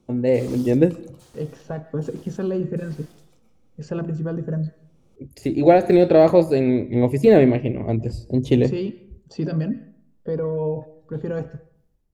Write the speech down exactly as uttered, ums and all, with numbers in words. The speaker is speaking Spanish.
¿Dónde? ¿Me entiendes? Exacto, es, es que esa es la diferencia. Esa es la principal diferencia. Sí, igual has tenido trabajos en, en oficina, me imagino, antes, en Chile. Sí, sí también, pero prefiero esto.